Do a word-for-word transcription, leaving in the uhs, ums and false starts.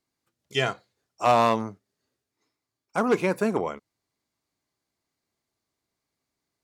Yeah. Um, I really can't think of one.